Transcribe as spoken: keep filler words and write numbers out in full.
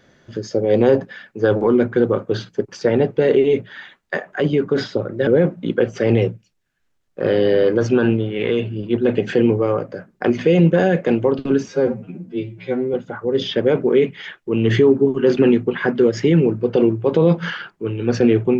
في السبعينات زي ما بقول لك كده بقى قصة. في التسعينات بقى إيه؟ أي قصة لشباب يبقى تسعينات. آه لازم ايه يجيب لك الفيلم بقى وقتها. ألفين بقى كان برضه لسه بيكمل في حوار الشباب وايه، وان في وجوه لازم يكون حد وسيم والبطل والبطلة، وان مثلا يكون